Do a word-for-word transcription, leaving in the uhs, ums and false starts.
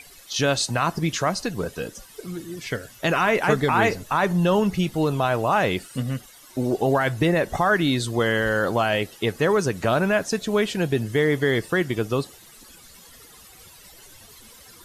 just not to be trusted with it. Sure. And I, For I, good I reason. I've known people in my life mm-hmm. where I've been at parties where, like, if there was a gun in that situation, I've been very, very afraid because those